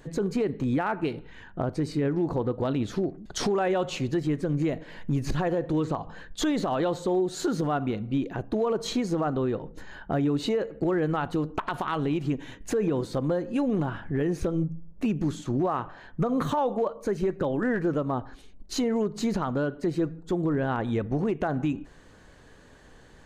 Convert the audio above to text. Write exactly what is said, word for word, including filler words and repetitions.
证件抵押给呃这些入口的管理处，出来要取这些证件，你猜猜多少？最少要收四十万缅币啊，多了七十万都有啊。有些国人呐就大发雷霆，这有什么用呢？人生地不熟啊，能耗过这些狗日子的吗？进入机场的这些中国人啊，也不会淡定。